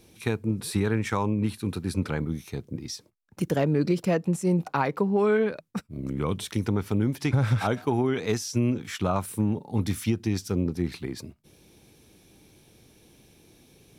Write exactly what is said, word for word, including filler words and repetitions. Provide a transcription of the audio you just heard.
Serien schauen nicht unter diesen drei Möglichkeiten ist. Die drei Möglichkeiten sind Alkohol. Ja, das klingt einmal vernünftig. Alkohol, Essen, Schlafen und die vierte ist dann natürlich Lesen.